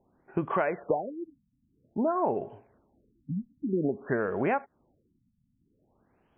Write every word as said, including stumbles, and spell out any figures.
who Christ died? No. We have to be mature. We have